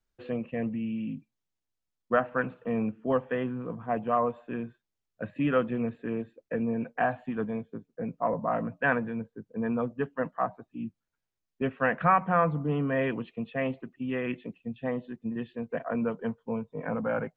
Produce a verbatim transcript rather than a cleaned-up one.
can be referenced in four phases of hydrolysis, acetogenesis, and then acetogenesis, and followed by methanogenesis. And in those different processes, different compounds are being made, which can change the pH and can change the conditions that end up influencing antibiotic